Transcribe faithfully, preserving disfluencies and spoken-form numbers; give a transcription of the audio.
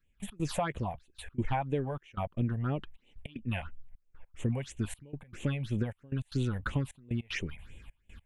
These are the Cyclopses, who have their workshop under Mount Aetna, from which the smoke and flames of their furnaces are constantly issuing.